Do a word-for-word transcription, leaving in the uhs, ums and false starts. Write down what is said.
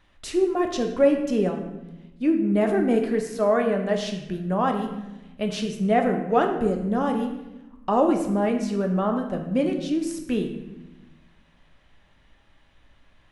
Too much, a great deal. You'd never make her sorry unless she'd be naughty, and she's never one bit naughty. Always minds you and Mama the minute you speak.